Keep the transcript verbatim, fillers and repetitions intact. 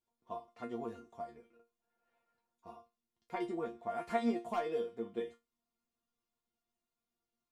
好，他就会很快乐了。好，他一定会很快乐，他越快乐，对不对？